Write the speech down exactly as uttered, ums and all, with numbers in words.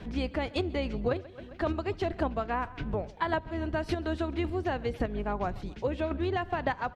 Bon, à la présentation d'aujourd'hui, vous avez Samira Wafi. Aujourd'hui, la Fada a